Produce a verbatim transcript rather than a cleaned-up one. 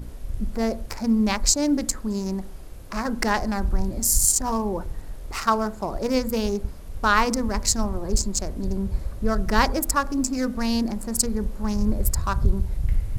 the connection between our gut and our brain is so powerful. It is a bi-directional relationship, meaning your gut is talking to your brain, and sister, your brain is talking